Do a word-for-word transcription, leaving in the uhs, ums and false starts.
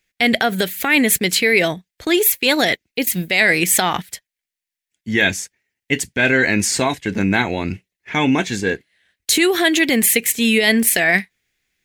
and of the finest material. Please feel it. It's very soft. Yes, it's better and softer than that one. How much is it? two hundred sixty yuan, sir.